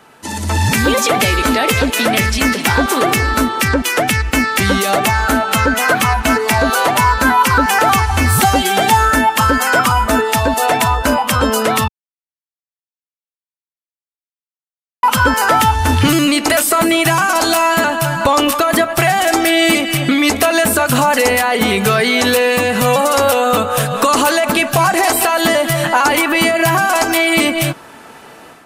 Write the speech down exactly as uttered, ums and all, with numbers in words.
music director engineer बाबू नितेश निराला पंकज प्रेमी मितले से घरे आई गईले हो कहले कि पढ़े साले आई भी रानी